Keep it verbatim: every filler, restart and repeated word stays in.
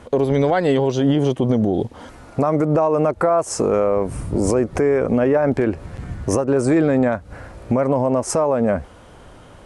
розмінування, його вже, їх вже тут не було. Нам віддали наказ зайти на Ямпіль задля звільнення мирного населення.